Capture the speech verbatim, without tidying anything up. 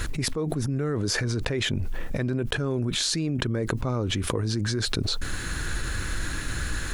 He spoke with nervous hesitation and in a tone which seemed to make apology for his existence.